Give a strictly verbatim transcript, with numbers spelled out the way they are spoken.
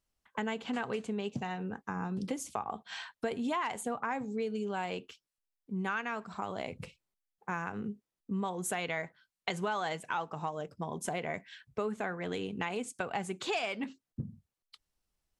and I cannot wait to make them um, this fall. But yeah, so I really like non-alcoholic um, mulled cider as well as alcoholic mulled cider. Both are really nice. But as a kid,